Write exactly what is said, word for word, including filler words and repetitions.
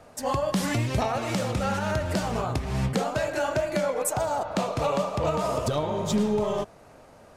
Smoke free, party all night. Come on, come back, come back, girl, what's up? Oh, oh, oh. Don't you want